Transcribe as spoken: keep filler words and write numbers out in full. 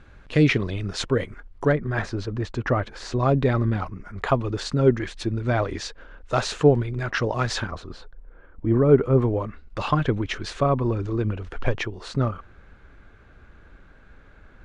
Occasionally in the spring, great masses of this detritus slide down the mountain and cover the snowdrifts in the valleys, thus forming natural ice houses. We rode over one, the height of which was far below the limit of perpetual snow.